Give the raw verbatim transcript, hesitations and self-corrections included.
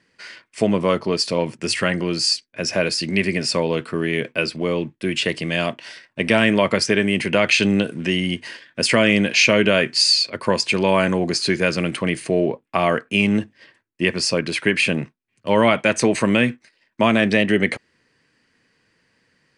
Former vocalist of The Stranglers, has had a significant solo career as well. Do check him out. Again, like I said in the introduction, the Australian show dates across July and August two thousand twenty-four are in the episode description. All right, that's all from me. My name's Andrew McCullough.